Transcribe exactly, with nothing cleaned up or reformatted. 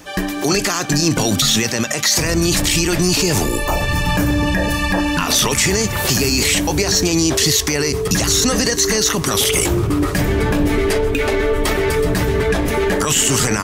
Unikátní pouť světem extrémních přírodních jevů. A zločiny, k jejichž objasnění přispěly jasnovidecké schopnosti. Rozsuřená